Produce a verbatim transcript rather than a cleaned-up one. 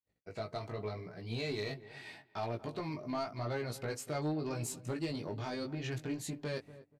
tam problém nie je, ale potom má, má verejnosť predstavu len z tvrdení obhajoby, že v princípe